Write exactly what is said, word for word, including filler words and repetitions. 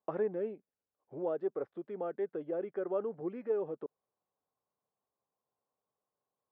અરે નહીં, હું આજે પ્રસ્તુતિ માટે તૈયારી કરવાનું ભૂલી ગયો હતો.